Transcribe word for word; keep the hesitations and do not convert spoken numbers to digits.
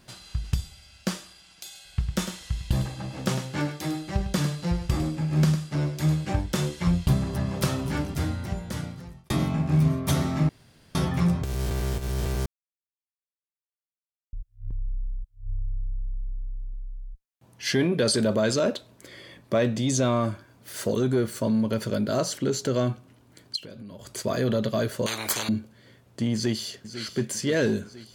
Schön, dass ihr dabei seid bei dieser Folge vom Referendarsflüsterer. Es werden noch zwei oder drei Folgen kommen, die sich speziell